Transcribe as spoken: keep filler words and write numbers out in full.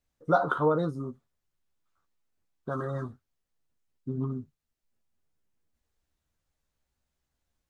لا، الخوارزمي. تمام. مم.